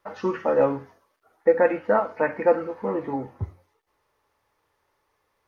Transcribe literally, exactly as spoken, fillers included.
Surfariauntekaritza praktikatuko ditugu.